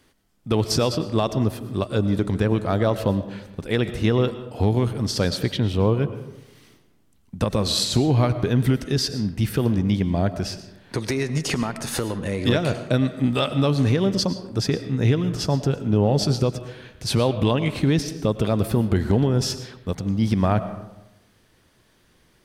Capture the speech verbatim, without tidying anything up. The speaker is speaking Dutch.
Dat wordt zelfs later in, de, in die documentaire ook aangehaald van dat eigenlijk het hele horror- en science-fiction genre dat dat zo hard beïnvloed is in die film die niet gemaakt is. Toch deze niet gemaakte film eigenlijk. Ja, en dat, dat, was een heel interessant, dat is een heel interessante nuance. Is dat het is wel belangrijk geweest dat er aan de film begonnen is, dat het niet gemaakt